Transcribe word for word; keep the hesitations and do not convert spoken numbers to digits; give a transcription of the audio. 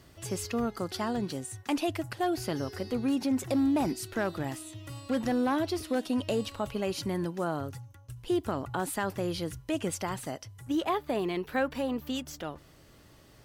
historical challenges and take a closer look at the region's immense progress. With the largest working age population in the world, people are South Asia's biggest asset. The ethane and propane feedstock